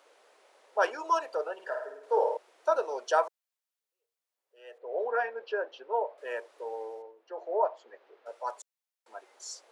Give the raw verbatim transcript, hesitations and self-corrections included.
まあ、ユーモアリとは何かというと、ただの Java、えー、とオンラインのジャッジの、えー、と情報を集めて、集まります。